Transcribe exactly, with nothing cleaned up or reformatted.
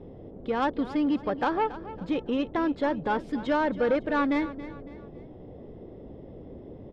क्या तुसें गी पता हा जे एह् ढांचा दस ज्हार ब'रे पराना ऐ?